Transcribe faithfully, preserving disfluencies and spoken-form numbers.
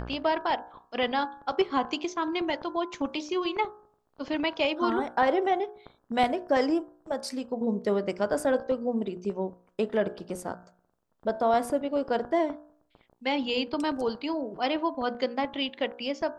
है बार बार। और है ना, अभी हाथी के सामने मैं तो बहुत छोटी सी हुई ना, तो फिर मैं क्या ही बोलूं। हाँ, अरे मैंने मैंने कल ही मछली को घूमते हुए देखा था, सड़क पे घूम रही थी वो एक लड़के के साथ। बताओ, ऐसा भी कोई करता है? मैं यही तो मैं बोलती हूँ, अरे वो बहुत गंदा ट्रीट करती है सब